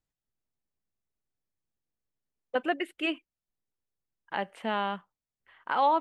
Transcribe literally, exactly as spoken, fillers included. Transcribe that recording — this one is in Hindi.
मतलब इसकी, अच्छा,